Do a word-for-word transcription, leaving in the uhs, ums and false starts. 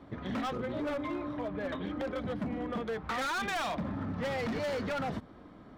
Has venido a mí, joder, mientras me fumo uno de... ¡Cambio! Yeah, yeah, yo no...